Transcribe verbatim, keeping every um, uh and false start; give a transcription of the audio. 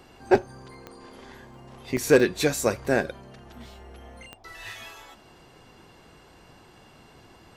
He said it just like that.